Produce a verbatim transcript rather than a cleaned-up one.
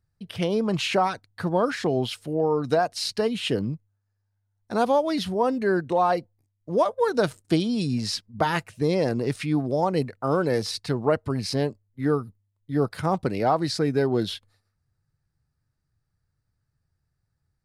He came and shot commercials for that station. And I've always wondered, like, what were the fees back then if you wanted Ernest to represent your your company? Obviously, there was